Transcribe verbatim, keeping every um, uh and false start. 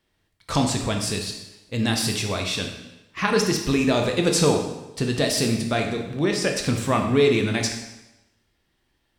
consequences in that situation. How does this bleed over, if at all, to the debt ceiling debate that we're set to confront really in the next